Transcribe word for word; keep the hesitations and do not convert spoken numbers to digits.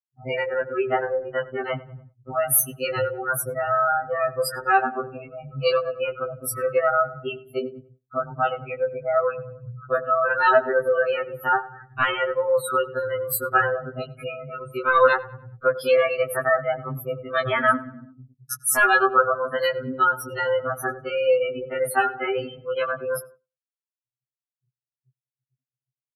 de ruinas, habitaciones, no es si tiene alguna será ya cosa rara porque quiero que tiene con se le quedaron quince con un mal entiendo que ya hoy bueno nada pero todavía quizá hay algo suelto de eso para que de última hora pues quiera ir esta tarde al concierto y mañana sábado pues vamos a tener unas ciudades bastante interesantes y muy llamativas.